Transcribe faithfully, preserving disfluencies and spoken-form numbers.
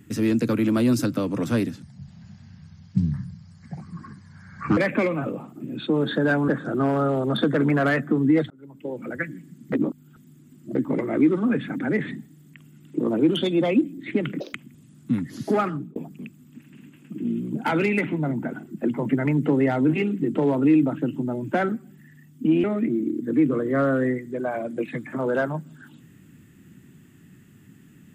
Es evidente que Abril y Mayo han saltado por los aires. Será escalonado. Eso será una esa. No, no se terminará esto un día y saldremos todos a la calle. No. El coronavirus no desaparece. El coronavirus seguirá ahí siempre. Mm. ¿Cuánto? Abril es fundamental. El confinamiento de abril, de todo abril, va a ser fundamental. Y, y repito, la llegada de, de la, del cercano verano